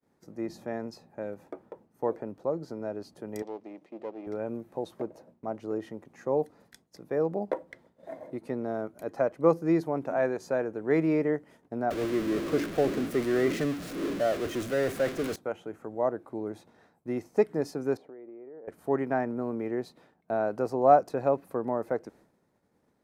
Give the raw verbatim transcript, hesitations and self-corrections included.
So these fans have four pin plugs, and that is to enable the P W M pulse width modulation control. It's available. You can uh, attach both of these, one to either side of the radiator, and that will give you a push-pull configuration, uh, which is very effective, especially for water coolers. The thickness of this radiator at forty-nine millimeters uh, does a lot to help for more effective